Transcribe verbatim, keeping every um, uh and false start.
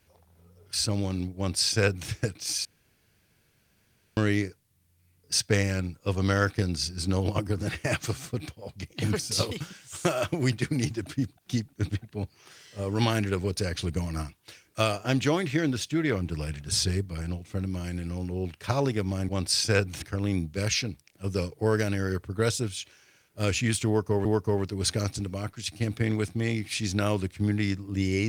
someone once said that memory span of Americans is no longer than half a football game. Oh, so uh, we do need to be, keep people uh, reminded of what's actually going on. Uh, I'm joined here in the studio, I'm delighted to say, by an old friend of mine, an old, old colleague of mine once said, Carlene Beschen of the Oregon Area Progressives. Uh, she used to work over work over at the Wisconsin Democracy Campaign with me. She's now the community liaison